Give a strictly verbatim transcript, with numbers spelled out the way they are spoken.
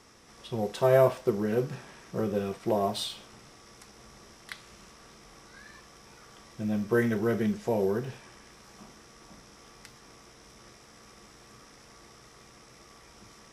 So we'll tie off the rib, or the floss, and then bring the ribbing forward.